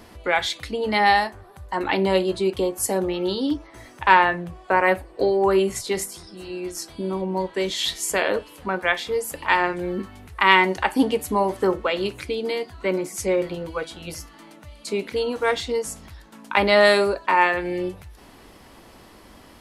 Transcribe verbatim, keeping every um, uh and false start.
brush cleaner. Um, I know you do get so many, um, but I've always just used normal dish soap for my brushes. Um, and I think it's more of the way you clean it than necessarily what you use to clean your brushes. I know um,